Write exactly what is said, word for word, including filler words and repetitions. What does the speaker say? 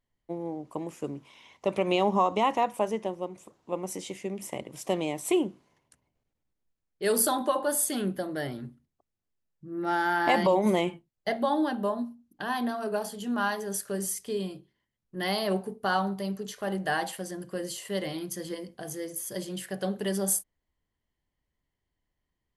um, como filme. Então, pra mim é um hobby. Ah, tá pra fazer? Então vamos, vamos assistir filme sério. Você também é assim? Eu sou um pouco assim também, É bom, mas né? é bom, é bom. Ai, não, eu gosto demais das coisas que, né, ocupar um tempo de qualidade fazendo coisas diferentes. A gente- às vezes a gente fica tão preso às